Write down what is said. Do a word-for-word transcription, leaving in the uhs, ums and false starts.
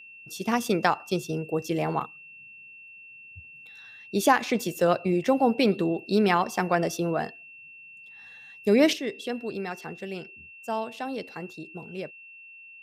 其他信道进行国际联网。以下是几则与中共病毒疫苗相关的新闻。纽约市宣布疫苗强制令遭商业团体猛烈